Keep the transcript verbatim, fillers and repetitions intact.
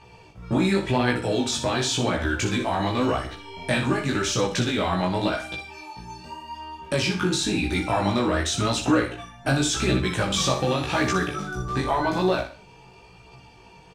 We applied Old Spice Swagger to the arm on the right and regular soap to the arm on the left. As you can see, the arm on the right smells great and the skin becomes supple and hydrated. The arm on the left